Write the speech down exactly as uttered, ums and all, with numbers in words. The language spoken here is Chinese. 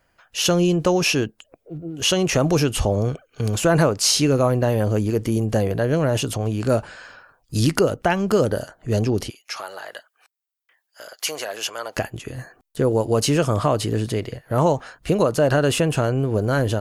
声音都是声音全部是从嗯，虽然它有七个高音单元和一个低音单元，但仍然是从一个一个单个的圆柱体传来的。呃，听起来是什么样的感觉？就我我其实很好奇的是这一点。然后苹果在它的宣传文案上